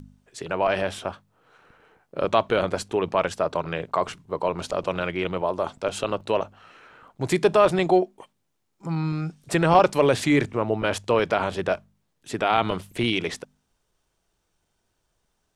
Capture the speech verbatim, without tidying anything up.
siinä vaiheessa. Tappiohan tästä tuli parista tonnia, kaksisataa kolmesataa tonnia ainakin ilmivalta, taisi sanoa tuolla. Mutta sitten taas niin kuin, mm, sinne Hartwallille siirtymä mun mielestä toi tähän sitä, sitä M M-fiilistä.